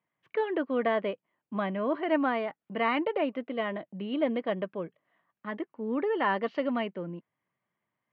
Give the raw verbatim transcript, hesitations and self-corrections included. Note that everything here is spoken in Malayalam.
ഡിസ്കൗണ്ട് കൂടാതെ മനോഹരമായ ബ്രാൻഡഡ് ഐറ്റത്തിലാണ് ഡീൽ എന്ന് കണ്ടപ്പോൾ അത് കൂടുതൽ ആകർഷകമായി തോന്നി.